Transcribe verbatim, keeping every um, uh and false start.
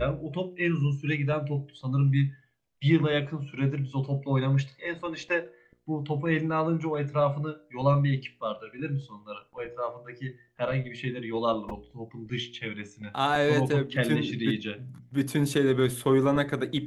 Yani o top en uzun süre giden toptu. Sanırım bir, bir yıla yakın süredir biz o topla oynamıştık. En son işte bu topu eline alınca o etrafını yolan bir ekip vardır. Bilir misin onları? O etrafındaki herhangi bir şeyleri yolarlar. O topun dış çevresini. Aa evet. evet. Kelleşir bütün, iyice. Bütün şeyde böyle soyulana kadar ip